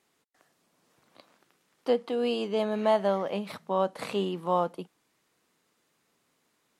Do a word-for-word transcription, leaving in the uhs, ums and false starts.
Dydw i ddim yn meddwl eich bod chi fod i